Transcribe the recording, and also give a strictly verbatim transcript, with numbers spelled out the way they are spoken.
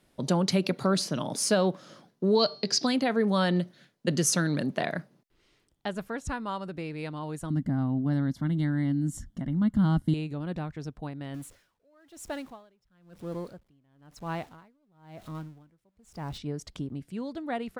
Don't take it personal. So what, explain to everyone the discernment there. As a first-time mom with a baby, I'm always on the go, whether it's running errands, getting my coffee, going to doctor's appointments, or just spending quality time with little Athena. And that's why I rely on wonderful pistachios to keep me fueled and ready for